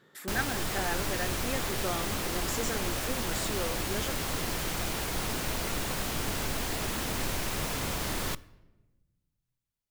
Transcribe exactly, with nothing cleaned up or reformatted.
fonamental garantir a tothom l'accés a la informació i els